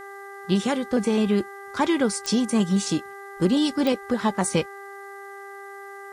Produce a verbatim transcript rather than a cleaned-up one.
リヒャルト・ゼール、カルロス・チーゼ技師、ブリーグレップ博士。